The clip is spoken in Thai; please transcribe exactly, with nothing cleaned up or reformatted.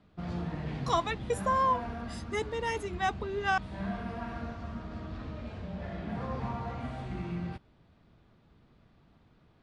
ขอเป็นพิซซ่าเล่นไม่ได้จริงแม่เปื้อ